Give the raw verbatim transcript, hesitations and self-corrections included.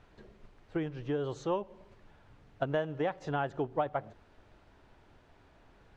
three hundred years or so, and then the actinides go right back